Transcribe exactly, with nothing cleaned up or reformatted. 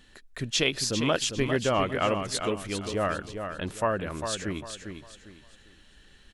could chase a much bigger dog out of the Schofield's yard and far down the street.